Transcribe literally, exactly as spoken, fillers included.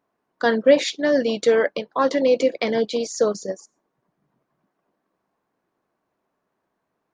Congressional leader in alternative energy sources.